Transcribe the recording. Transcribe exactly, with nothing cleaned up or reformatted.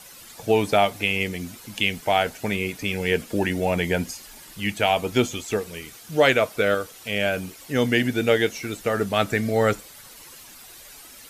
closeout game in Game five, twenty eighteen, when he had forty-one against Utah, but this was certainly right up there. And, you know, maybe the Nuggets should have started Monte Morris.